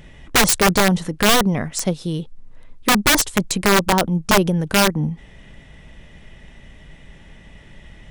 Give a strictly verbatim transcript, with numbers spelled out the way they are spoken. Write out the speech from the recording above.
"Best go down to the gardener," said he. "You're best fit to go about and dig in the garden."